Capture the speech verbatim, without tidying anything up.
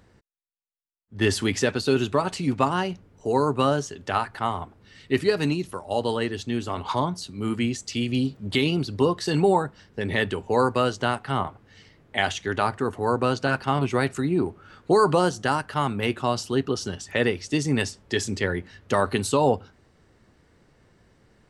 This week's episode is brought to you by horror buzz dot com. If you have a need for all the latest news on haunts, movies, T V, games, books, and more, then head to horror buzz dot com. Ask your doctor if horror buzz dot com is right for you. horror buzz dot com may cause sleeplessness, headaches, dizziness, dysentery, darkened soul,